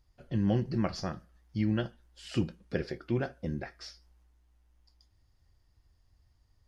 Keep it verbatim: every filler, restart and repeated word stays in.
en Mont-de-Marsan y una subprefectura en Dax.